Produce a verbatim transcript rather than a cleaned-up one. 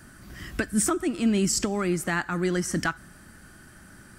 But there's something in these stories that are really seductive.